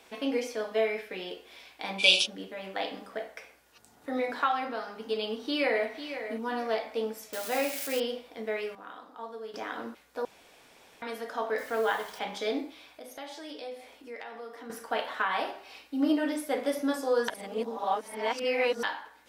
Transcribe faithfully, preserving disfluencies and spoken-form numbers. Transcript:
My fingers feel very free and they can be very light and quick. From your collarbone beginning here, here, you want to let things feel very free and very long, all the way down. The arm is a culprit for a lot of tension, especially if your elbow comes quite high. You may notice that this muscle is up.